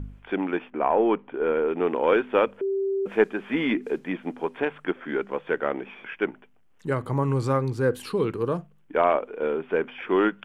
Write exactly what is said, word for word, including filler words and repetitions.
ziemlich laut äh, nun äußert, als hätte sie diesen Prozess geführt, was ja gar nicht stimmt. Ja, kann man nur sagen, selbst schuld, oder? Ja, äh, selbst schuld